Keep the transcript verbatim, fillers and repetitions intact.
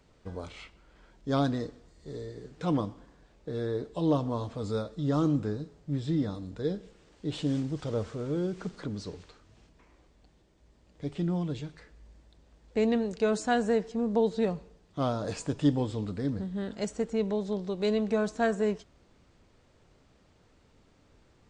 var. Yani e, tamam e, Allah muhafaza yandı, yüzü yandı, eşinin bu tarafı kıpkırmızı oldu. Peki ne olacak? Benim görsel zevkimi bozuyor. Ha, estetiği bozuldu değil mi? Hı hı, estetiği bozuldu. Benim görsel zevkim